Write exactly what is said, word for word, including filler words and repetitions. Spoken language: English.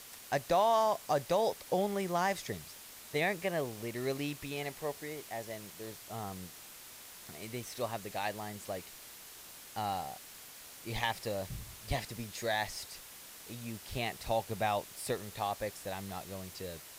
adult adult only live streams. They aren't gonna literally be inappropriate, as in there's um they still have the guidelines, like uh you have to you have to be dressed, you can't talk about certain topics that I'm not going to